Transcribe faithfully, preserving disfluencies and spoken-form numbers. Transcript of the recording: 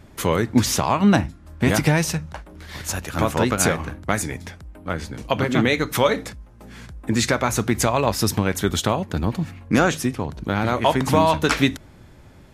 Gefreut. Aus Sarne? Wie hat ja. sie geheißen? Das hätte ich Patricia. Weiss ich nicht. Weiss ich nicht. Aber hat mich mega gefreut. Und ich glaube auch so ein bisschen Anlass, dass wir jetzt wieder starten, oder? Ja, ist Zeit geworden. Wir haben auch abgewartet, wie